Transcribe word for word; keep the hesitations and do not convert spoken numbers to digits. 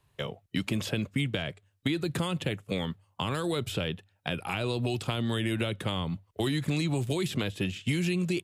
You can send feedback via the contact form on our website at i love old time radio dot com, or you can leave a voice message using the